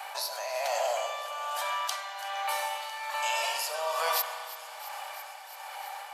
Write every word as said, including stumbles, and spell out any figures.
This man, he's over.